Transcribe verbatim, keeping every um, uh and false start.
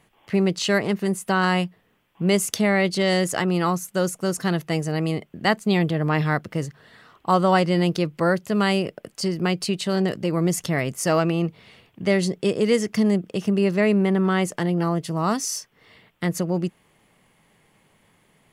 premature infants die, miscarriages. I mean, also those those kind of things. And I mean, that's near and dear to my heart because although I didn't give birth to my to my two children, they were miscarried. So I mean, there's it, it is a kind of it can be a very minimized, unacknowledged loss, and so we'll be.